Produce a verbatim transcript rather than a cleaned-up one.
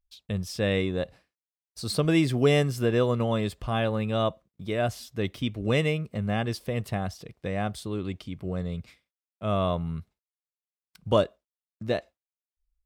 and say that, so some of these wins that Illinois is piling up, yes, they keep winning, and that is fantastic. They absolutely keep winning. Um, but that